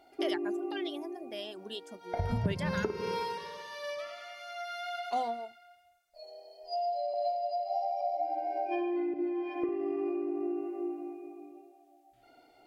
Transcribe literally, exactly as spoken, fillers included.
근데 약간 손 떨리긴 했는데 우리 저기 돈 벌잖아. 어.